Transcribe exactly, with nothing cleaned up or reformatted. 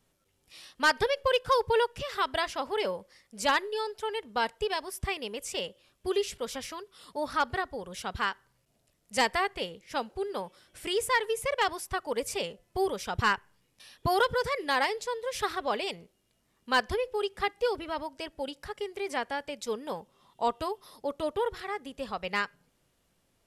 মাধ্যমিক পরীক্ষা উপলক্ষে হাবড়া শহরেও যান নিয়ন্ত্রণের বাড়তি ব্যবস্থায় নেমেছে পুলিশ প্রশাসন ও হাবড়া পৌরসভা। যাতায়াতে সম্পূর্ণ ফ্রি সার্ভিসের ব্যবস্থা করেছে পৌরসভা। পৌরপ্রধান নারায়ণ চন্দ্র সাহা বলেন, মাধ্যমিক পরীক্ষার্থী অভিভাবকদের পরীক্ষা কেন্দ্রে যাতায়াতের জন্য অটো ও টোটোর ভাড়া দিতে হবে না।